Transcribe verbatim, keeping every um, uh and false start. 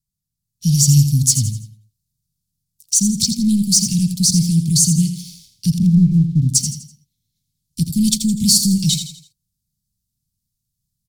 Ale za jakou cenu? Svou připomínku si Araktus nechal pro sebe a prohlížel po ruce. Od konečků prstů až